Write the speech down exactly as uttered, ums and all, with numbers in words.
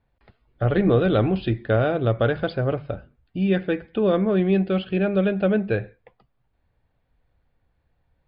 Al ritmo de la música, la pareja se abraza y efectúa movimientos girando lentamente.